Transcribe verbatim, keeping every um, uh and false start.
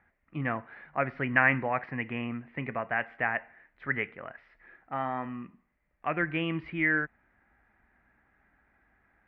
You know, obviously nine blocks in a game. Think about that stat. It's ridiculous. Um, other games here.